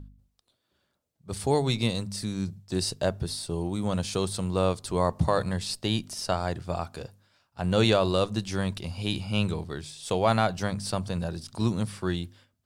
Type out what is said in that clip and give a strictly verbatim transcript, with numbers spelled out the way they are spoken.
Before we get into this episode, we want to show some love to our partner, Stateside Vodka. I know y'all love to drink and hate hangovers, so why not drink something that is gluten-free,